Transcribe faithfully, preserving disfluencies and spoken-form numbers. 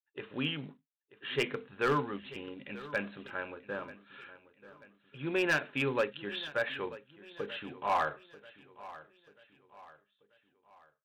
if we shake up their routine and spend some time with them, you may not feel like you're special, but you are.